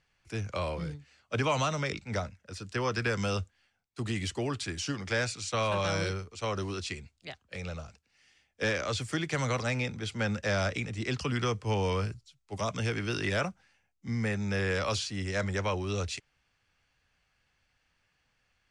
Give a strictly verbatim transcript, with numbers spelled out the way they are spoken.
det, og, mm. og det var jo meget normalt en gang. Altså, det var det der med, du gik i skole til syvende klasse, så, øh, så var det ud at tjene ja. af en eller anden art. Uh, og selvfølgelig kan man godt ringe ind, hvis man er en af de ældre lyttere på programmet her, vi ved, I er der, men uh, også sige, ja, men jeg var ude og tjene.